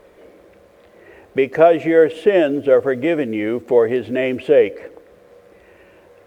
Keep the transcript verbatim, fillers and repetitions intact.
because your sins are forgiven you for his name's sake.